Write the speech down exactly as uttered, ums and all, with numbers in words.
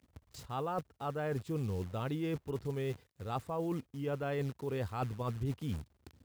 সালাত আদায়ের জন্য দাঁড়িয়ে প্রথমে রাফআউল ইয়াদায়েন করে হাত বাঁধবে কি?